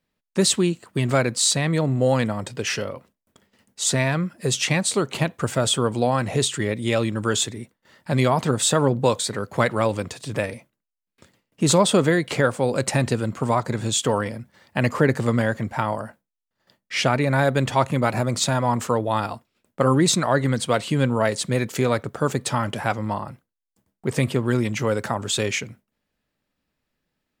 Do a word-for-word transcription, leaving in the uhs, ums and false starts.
This week, we invited Samuel Moyn onto the show. Sam is Chancellor Kent Professor of Law and History at Yale University, and the author of several books that are quite relevant to today. He's also a very careful, attentive, and provocative historian, and a critic of American power. Shadi and I have been talking about having Sam on for a while, but our recent arguments about human rights made it feel like the perfect time to have him on. We think you'll really enjoy the conversation.